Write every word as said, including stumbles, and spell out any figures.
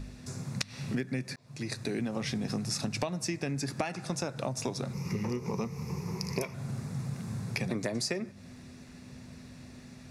wird nicht gleich tönen wahrscheinlich. Und es könnte spannend sein, dann sich beide Konzerte anzuhören. Mhm. Oder? Ja. Genau. In dem Sinn.